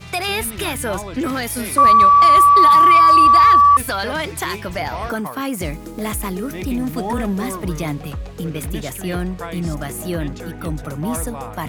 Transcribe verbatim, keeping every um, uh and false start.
Tres quesos. No es un sueño, es la realidad. Solo en Taco Bell. Con Pfizer, la salud tiene un futuro más brillante. Investigación, innovación y compromiso para